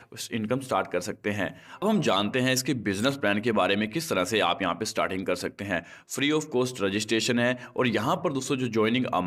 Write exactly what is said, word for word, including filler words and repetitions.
Income start कर सकते हैं। अब हम जानते हैं इसके बिजनेस प्लान के बारे में, किस तरह से आप यहाँ पे स्टार्टिंग कर सकते हैं। फ्री ऑफ कॉस्ट रजिस्ट्रेशन है और यहाँ पर दोस्तों जो ज्वाइनिंग